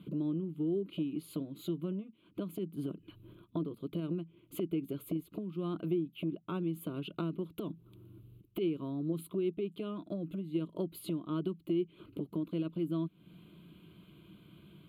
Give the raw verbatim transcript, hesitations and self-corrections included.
nouveaux qui sont survenus dans cette zone. En d'autres termes, cet exercice conjoint véhicule un message important. Téhéran, Moscou et Pékin ont plusieurs options à adopter pour contrer la présence